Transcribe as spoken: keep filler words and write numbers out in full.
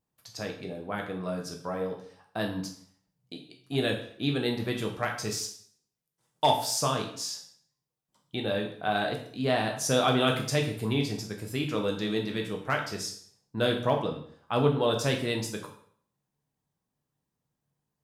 to take, you know, wagon loads of Braille, and, you know, even individual practice off-site, you know, uh, yeah. So, I mean, I could take a commute into the cathedral and do individual practice, no problem. I wouldn't want to take it into the